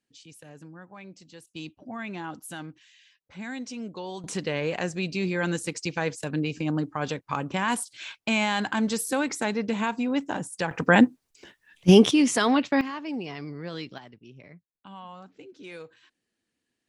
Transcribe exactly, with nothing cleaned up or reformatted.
she says, and we're going to just be pouring out some parenting gold today, as we do here on the sixty-five seventy Family Project podcast. And I'm just so excited to have you with us, Doctor Bren. Thank you so much for having me. I'm really glad to be here. Oh, thank you.